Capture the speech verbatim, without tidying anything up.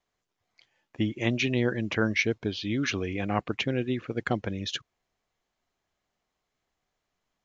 The engineer internship is usually an opportunity for the companies to